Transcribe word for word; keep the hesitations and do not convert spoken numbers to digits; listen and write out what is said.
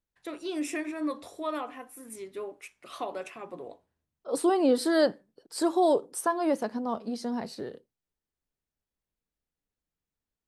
就硬生生的拖到他自己就好的差不多。呃所以你是之后三个月才看到医生，还是